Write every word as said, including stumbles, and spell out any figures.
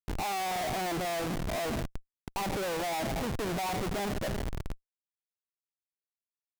uh, and are, are out there uh, pushing back against it.